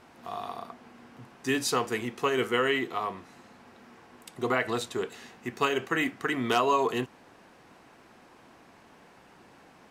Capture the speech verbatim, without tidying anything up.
uh, did something. He played a very, um, go back and listen to it, he played a pretty, pretty mellow in